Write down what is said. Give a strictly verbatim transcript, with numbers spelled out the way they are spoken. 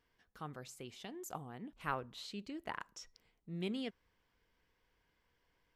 conversations on how'd she do that. Many of